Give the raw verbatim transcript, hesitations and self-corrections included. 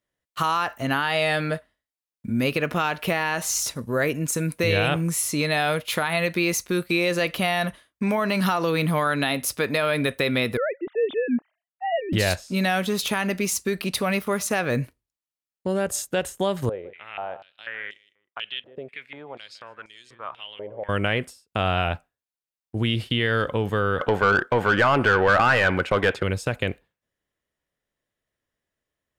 hot and I am making a podcast, writing some things, yeah. you know, trying to be as spooky as I can, mourning Halloween Horror Nights, but knowing that they made the right decision. And, yes. You know, just trying to be spooky twenty-four seven. Well, that's that's lovely. Uh, I I did think of you when I saw the news about Halloween Horror Nights. Uh, we here over over over yonder where I am, which I'll get to in a second.